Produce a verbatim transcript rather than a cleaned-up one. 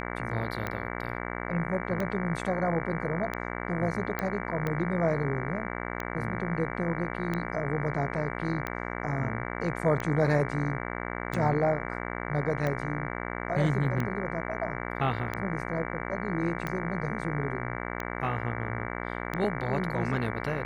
जी, बहुत ज़्यादा होता है। और इनफैक्ट अगर तुम इंस्टाग्राम ओपन करो ना, तो वैसे तो खैर एक कॉमेडी में वायरल हो रही है, जिसमें हुँ, तुम देखते होगे कि अ, वो बताता है कि अ, हुँ, एक फॉर्च्यूनर है जी, चार हुँ, लाख नगद है जी, और हुँ, ऐसे हुँ, कर हुँ। करके बताता है ना, हाँ, हाँ, हाँ। उसमें डिस्क्राइब करता है कि ये चीज़ें उन्हें दहेज में मिल रही हैं। हाँ, हाँ, हाँ, हाँ। वो तो बहुत वैसे कॉमन है पता है,